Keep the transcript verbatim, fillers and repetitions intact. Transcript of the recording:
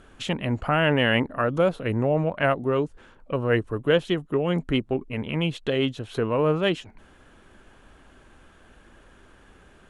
and pioneering are thus a normal outgrowth of a progressive growing people in any stage of civilization.